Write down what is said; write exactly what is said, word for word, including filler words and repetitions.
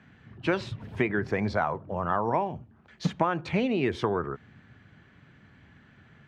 just figure things out on our own. Spontaneous order.